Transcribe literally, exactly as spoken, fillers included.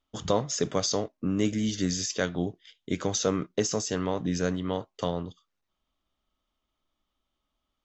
Pourtant, ces poissons négligent les escargots et consomment essentiellement des aliments tendres.